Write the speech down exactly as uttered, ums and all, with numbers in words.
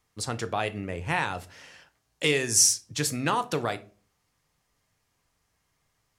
Hunter Biden may have is just not the right